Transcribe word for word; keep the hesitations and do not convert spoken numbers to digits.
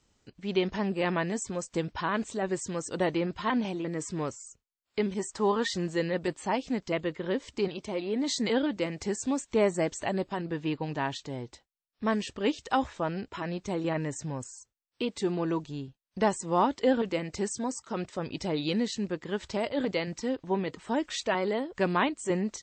wie dem Pangermanismus, dem Panslawismus oder dem Panhellenismus. Im historischen Sinne bezeichnet der Begriff den italienischen Irredentismus, der selbst eine Panbewegung darstellt. Man spricht auch von Panitalianismus. Etymologie. Das Wort Irredentismus kommt vom italienischen Begriff ter irredente, womit Volkssteile gemeint sind,